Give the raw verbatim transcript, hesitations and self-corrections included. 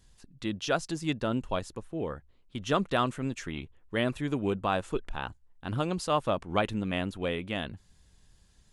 did just as he had done twice before. He jumped down from the tree, ran through the wood by a footpath, and hung himself up right in the man's way again.